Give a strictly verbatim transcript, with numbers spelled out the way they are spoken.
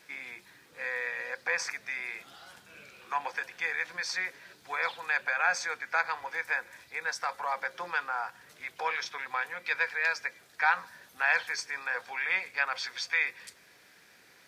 η ε, επέσχυτη νομοθετική ρύθμιση που έχουν περάσει ότι τάχα μου δήθεν είναι στα προαπαιτούμενα η πόλη του λιμανιού και δεν χρειάζεται καν να έρθει στην Βουλή για να ψηφιστεί.